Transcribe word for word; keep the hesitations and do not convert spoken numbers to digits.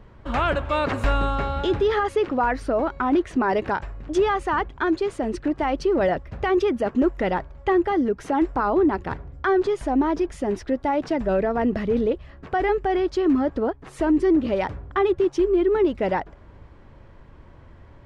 इतिहासीक वारसो आणि स्मारका जी आसात आमचे संस्कृतायेची वळख तांची जपणूक करात, तांकां लुकसाण पावू नाकात। आमचे सामाजिक संस्कृतायेच्या गौरवान भरिल्ले परंपरेचे महत्व समजून घेयात आणि तिची निर्मणी करात।